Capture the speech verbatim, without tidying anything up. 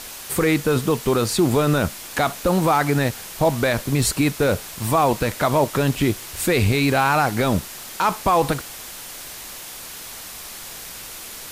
Freitas, doutora Silvana, Capitão Wagner, Roberto Mesquita, Walter Cavalcante, Ferreira Aragão. A pauta